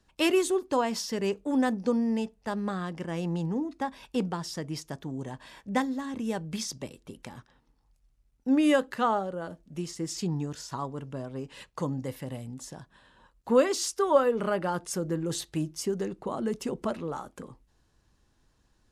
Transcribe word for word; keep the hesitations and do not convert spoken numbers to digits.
e risultò essere una donnetta magra e minuta e bassa di statura, dall'aria bisbetica. «Mia cara», disse il signor Sowerberry con deferenza, «questo è il ragazzo dell'ospizio del quale ti ho parlato».